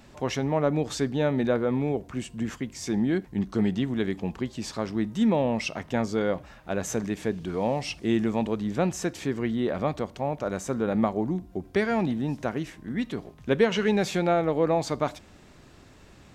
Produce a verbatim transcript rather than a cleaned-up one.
Prochainement, l'amour c'est bien, mais l'amour plus du fric c'est mieux. Une comédie, vous l'avez compris, qui sera jouée dimanche à quinze heures à la salle des fêtes de Hanches et le vendredi vingt-sept février à vingt heures trente à la salle de la Mare aux Loups au Perret-en-Yvelines, tarif huit euros. La Bergerie nationale relance à partir